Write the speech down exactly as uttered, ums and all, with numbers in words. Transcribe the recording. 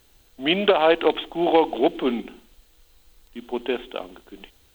Minderheit obskurer Gruppen die Proteste angekündigt.